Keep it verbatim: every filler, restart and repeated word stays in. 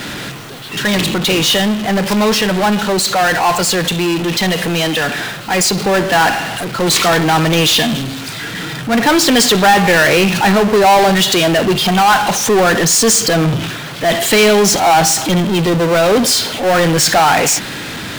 transportation, and the promotion of one Coast Guard officer to be lieutenant commander. I support that Coast Guard nomination. When it comes to Mister Bradbury, I hope we all understand that we cannot afford a system that fails us in either the roads or in the skies.